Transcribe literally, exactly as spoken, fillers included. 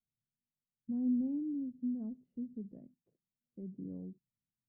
"My name is Melchizedek," said the old